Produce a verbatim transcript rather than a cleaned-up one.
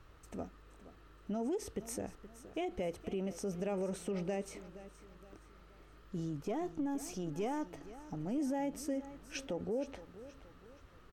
Но выспится и опять примется здраво рассуждать. Едят нас, едят, а мы, зайцы, что год